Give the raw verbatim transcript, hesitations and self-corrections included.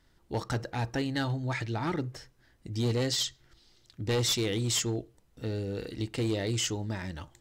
وقد أعطيناهم واحد العرض ديالاش باش يعيشوا آه لكي يعيشوا معنا.